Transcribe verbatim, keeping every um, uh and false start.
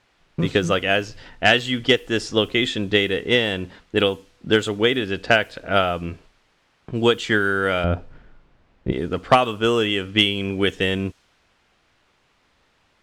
because like as as you get this location data in, it'll there's a way to detect um, what your uh, the probability of being within